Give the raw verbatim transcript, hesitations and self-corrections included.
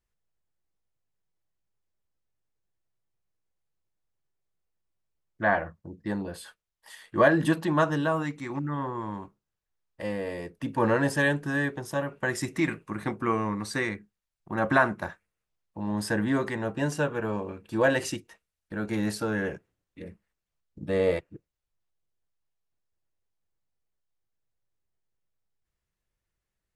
Claro, entiendo eso. Igual yo estoy más del lado de que uno, eh, tipo, no necesariamente debe pensar para existir. Por ejemplo, no sé, una planta, como un ser vivo que no piensa, pero que igual existe. Creo que eso de, de,